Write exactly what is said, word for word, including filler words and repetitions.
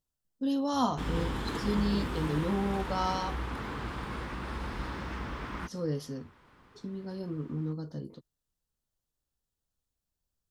それは、えっと、普通に、えの、洋画、そうです。君が読む物語と。